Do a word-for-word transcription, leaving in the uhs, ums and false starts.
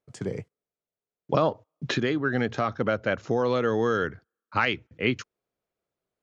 today? Well, today we're going to talk about that four-letter word, hype, H